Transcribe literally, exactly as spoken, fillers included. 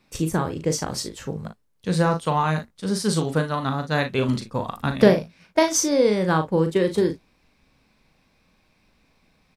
提早一个小时出门，就是要抓就是四十五分钟，然后再利用几口啊。对，但是老婆就就